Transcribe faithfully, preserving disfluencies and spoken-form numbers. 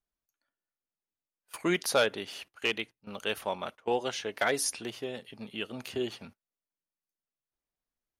Frühzeitig predigten reformatorische Geistliche in ihren Kirchen.